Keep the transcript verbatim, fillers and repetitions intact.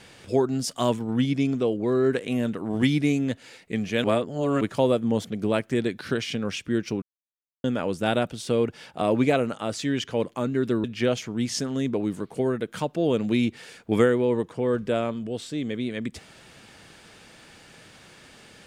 importance of reading the Word and reading in general. Well, we call that the most neglected Christian or spiritual. And that was that episode. Uh, we got an, a series called Under the just recently, but we've recorded a couple, and we will very well record. Um, we'll see, maybe maybe. T-